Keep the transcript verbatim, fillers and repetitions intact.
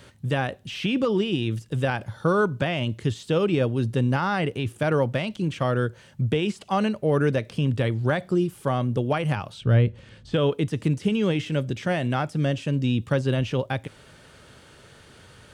that she believed that her bank, Custodia, was denied a federal banking charter based on an order that came directly from the White House, right? So it's a continuation of the trend, not to mention the presidential economic